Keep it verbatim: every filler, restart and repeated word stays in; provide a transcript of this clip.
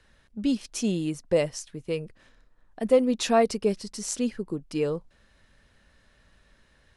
Beef tea is best, we think, and then we try to get her to sleep a good deal.